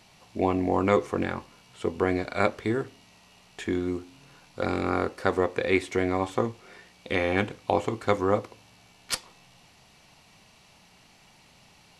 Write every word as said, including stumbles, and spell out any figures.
one more note for now. So bring it up here to uh, cover up the A string also, and also cover up